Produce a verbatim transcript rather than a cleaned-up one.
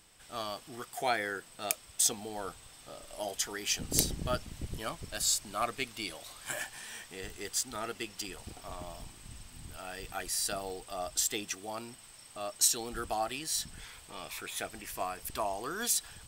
uh, require uh, some more uh, alterations. But, you know, that's not a big deal. It's not a big deal. Um, I, I sell uh, stage one uh, cylinder bodies uh, for seventy-five dollars.